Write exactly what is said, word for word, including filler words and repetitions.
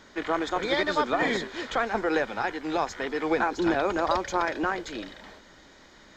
They promised not to forget his advice. Try number eleven. I didn't lost. Maybe it'll win uh, this time. No, no, I'll try nineteen.